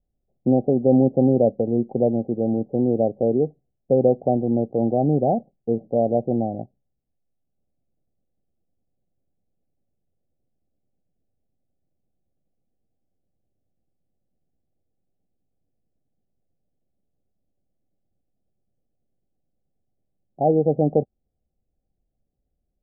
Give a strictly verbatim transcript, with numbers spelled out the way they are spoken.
No soy de mucho mirar películas, no soy de mucho mirar series, pero cuando me pongo a mirar es toda la semana. Ay, esas son cosas.